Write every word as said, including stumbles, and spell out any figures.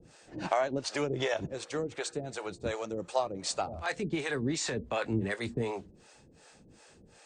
All right, let's do it again. As George Costanza would say when they're applauding, stop. I think you hit a reset button and everything